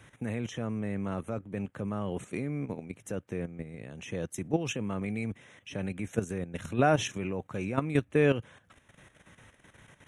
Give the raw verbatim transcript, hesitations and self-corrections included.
התנהל שם מאבק בין כמה רופאים ומקצת מאנשי הציבור שמאמינים שהנגיף הזה נחלש ולא קיים יותר.